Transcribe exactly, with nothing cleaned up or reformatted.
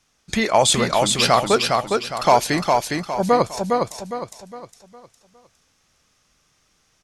Pete also Pete also chocolate, chocolate, chocolate, coffee, coffee, or both, or both, or both, or both, or both, or both.